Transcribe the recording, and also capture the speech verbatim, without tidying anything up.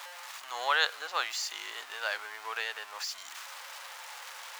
No, that, that's what you say. Then like when we go there, then no see it.